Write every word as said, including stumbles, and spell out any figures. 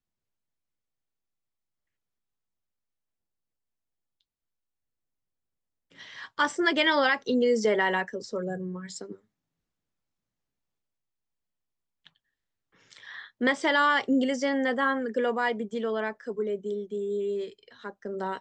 Aslında genel olarak İngilizce ile alakalı sorularım var sana. Mesela İngilizcenin neden global bir dil olarak kabul edildiği hakkında